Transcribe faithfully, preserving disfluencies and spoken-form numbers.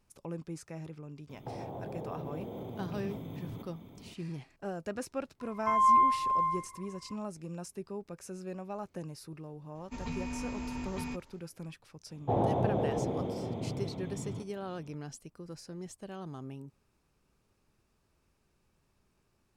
Olympijské hry v Londýně. Markéto, ahoj. Ahoj, Žovko, těší mě. Tebe sport provází už od dětství, začínala s gymnastikou, pak se věnovala tenisu dlouho, tak jak se od toho sportu dostaneš k focení? To je pravda, já jsem od čtyř do deseti dělala gymnastiku, to se mě starala maminka.